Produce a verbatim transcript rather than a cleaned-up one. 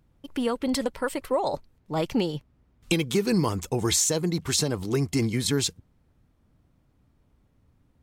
be open to the perfect role, like me. In a given month, over seventy percent of LinkedIn users